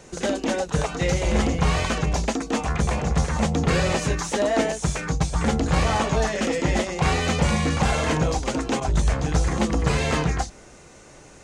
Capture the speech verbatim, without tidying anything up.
Another day, will success come our way?